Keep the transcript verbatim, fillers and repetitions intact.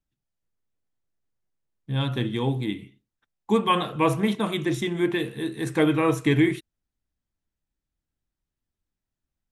Ja, der Yogi. Gut, man, was mich noch interessieren würde, äh, es gab ja da das Gerücht,